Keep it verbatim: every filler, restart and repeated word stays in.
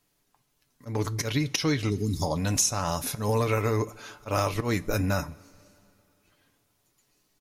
Modd gyrru trwy'r lôn hon yn saff yn ôl yr, yr arwydd yna.